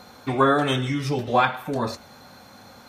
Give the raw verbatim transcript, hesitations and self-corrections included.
Rare and unusual Black Forest.